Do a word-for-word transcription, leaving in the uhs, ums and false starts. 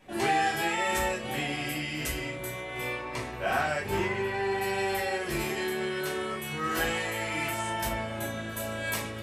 within me. I give